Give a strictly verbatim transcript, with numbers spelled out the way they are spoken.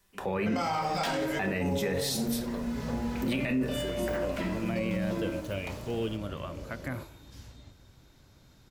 point, and then just you and hôm nay tượng thầy cô nhưng mà độ ẩm khá cao.